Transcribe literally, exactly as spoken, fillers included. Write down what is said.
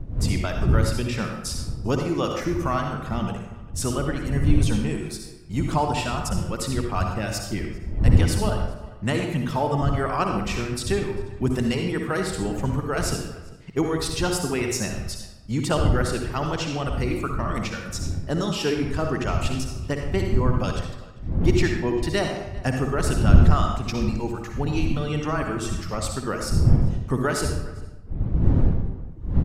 To you by Progressive Insurance. Whether you love true crime or comedy, celebrity interviews or news, you call the shots on what's in your podcast queue. And guess what? Now you can call them on your auto insurance too, with the Name Your Price tool from Progressive. It works just the way it sounds. You tell Progressive how much you want to pay for car insurance, and they'll show you coverage options that fit your budget. Get your quote today at Progressive dot com to join the over twenty-eight million drivers who trust Progressive. Progressive.